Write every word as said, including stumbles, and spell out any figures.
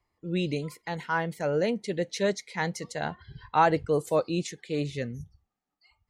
readings and hymns are linked to the church cantata article for each occasion.